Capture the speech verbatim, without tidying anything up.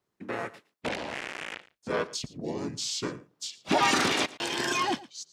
Back. That's one cent.